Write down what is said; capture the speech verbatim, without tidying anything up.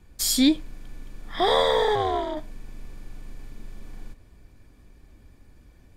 Si. Oh